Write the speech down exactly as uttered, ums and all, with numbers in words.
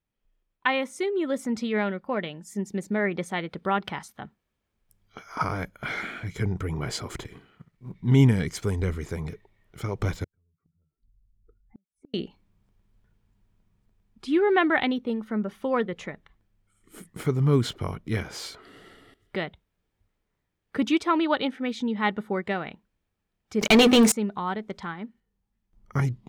I assume you listened to your own recordings, since Miss Murray decided to broadcast them. I I couldn't bring myself to. Mina explained everything. It felt better. I see. Do you remember anything from before the trip? F- for the most part, yes. Good. Could you tell me what information you had before going? Did anything seem odd at the time? I